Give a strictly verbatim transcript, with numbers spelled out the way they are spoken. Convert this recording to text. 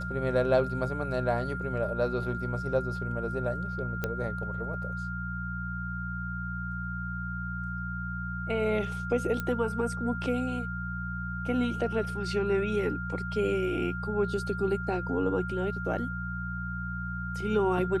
Primera, la última semana del año, primera, las dos últimas y las dos primeras del año, solamente las dejan como remotas. Eh, pues el tema es más como que, que el internet funcione bien, porque como yo estoy conectada como la máquina virtual, si no hay buen